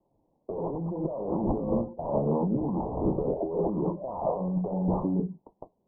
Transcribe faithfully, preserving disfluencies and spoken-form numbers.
我们听到了一些反映历史的国际化的东西。